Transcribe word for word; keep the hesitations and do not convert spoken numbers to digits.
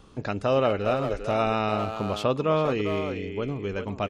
Encantado, la verdad, de estar con vosotros y, bueno, de compartir